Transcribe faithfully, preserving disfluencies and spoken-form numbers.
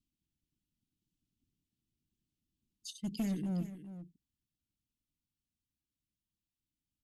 Şeker, evet.